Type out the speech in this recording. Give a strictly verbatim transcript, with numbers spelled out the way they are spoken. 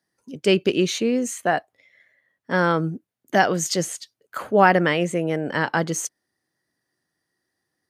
deeper issues that um, that was just quite amazing, and uh, I just